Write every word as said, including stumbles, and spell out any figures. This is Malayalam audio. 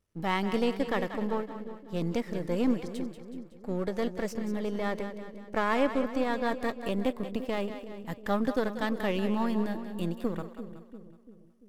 ബാങ്കിലേക്ക് കടക്കുമ്പോൾ എന്റെ ഹൃദയമിടിച്ചു. കൂടുതൽ പ്രശ്നങ്ങളില്ലാതെ പ്രായപൂർത്തിയാകാത്ത എന്റെ കുട്ടിക്കായി അക്കൗണ്ട് തുറക്കാൻ കഴിയുമോ എന്ന് എനിക്ക് ഉറപ്പ്.